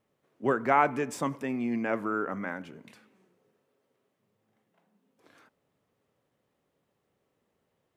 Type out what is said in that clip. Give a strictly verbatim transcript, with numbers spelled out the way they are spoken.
where God did something you never imagined.